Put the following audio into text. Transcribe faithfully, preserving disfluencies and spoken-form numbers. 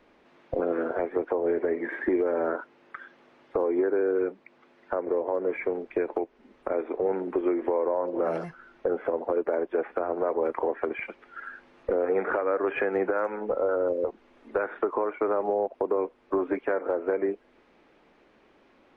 حضرت آقای رئیسی و سایر همراهانشون که خب از اون بزرگواران و انسان‌های برجسته هم نباید غافل شد. این خبر رو شنیدم، دست به کار شدم و خدا روزی کرد غزلی